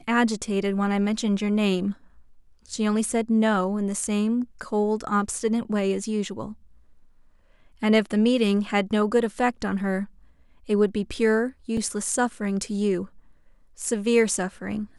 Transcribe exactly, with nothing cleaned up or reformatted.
agitated when I mentioned your name. She only said no in the same cold, obstinate way as usual. And if the meeting had no good effect on her, it would be pure, useless suffering to you, severe suffering